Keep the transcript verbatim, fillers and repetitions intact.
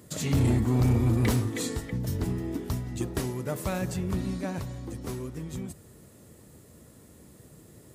amigos, de toda fadiga, de toda injustiça.